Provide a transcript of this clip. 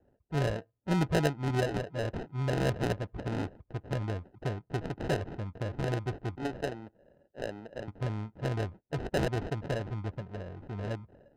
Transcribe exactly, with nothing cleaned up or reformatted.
the independent media that, that may have to kind of to, to success and to kind of distribution and, and can kind of establish themselves in different ways, you know.